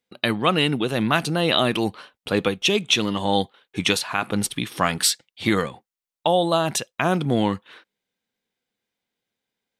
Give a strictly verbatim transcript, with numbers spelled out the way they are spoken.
a run-in with a matinee idol played by Jake Gyllenhaal, who just happens to be Frank's hero. All that and more